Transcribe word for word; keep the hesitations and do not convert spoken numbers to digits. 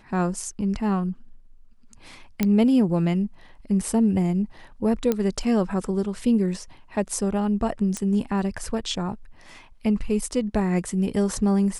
house in town. And many a woman and some men wept over the tale of how the little fingers had sewed on buttons in the attic sweatshop, and pasted bags in the ill-smelling